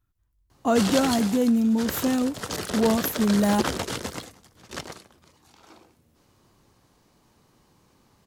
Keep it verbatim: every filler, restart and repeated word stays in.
Ọjọ́ Ajé ni mo fẹ́ wọ fìlà.